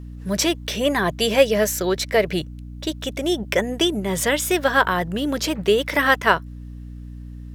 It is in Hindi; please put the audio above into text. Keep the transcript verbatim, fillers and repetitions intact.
मुझे घिन आती है यह सोचकर भी कि कितनी गंदी नज़र से वह आदमी मुझे देख रहा था।